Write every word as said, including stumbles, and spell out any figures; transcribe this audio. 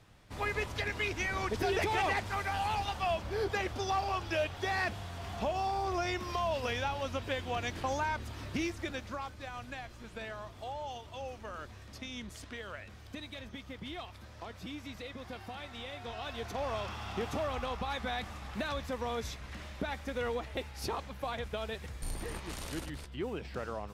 It's gonna be huge! They connect on all of them! They blow him to death! Holy moly, that was a big one. And Collapse, he's gonna drop down next as they are all over Team Spirit. Didn't get his B K B off. Arteezy's able to find the angle on Yatoro. Yatoro, no buyback. Now it's a Roche. Back to their way. Shopify have done it. Could you steal this Shredder on